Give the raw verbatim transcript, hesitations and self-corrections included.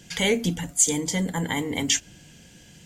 Stellt die Patientin an einen entsprechenden